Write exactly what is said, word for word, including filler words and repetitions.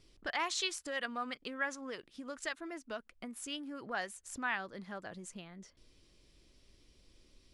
But as she stood a moment irresolute, he looked up from his book, and seeing who it was, smiled and held out his hand.